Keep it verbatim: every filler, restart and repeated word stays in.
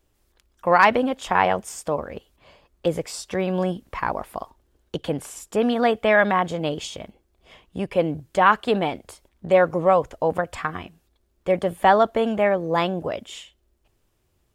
Describing a child's story is extremely powerful. It can stimulate their imagination. You can document their growth over time. They're developing their language.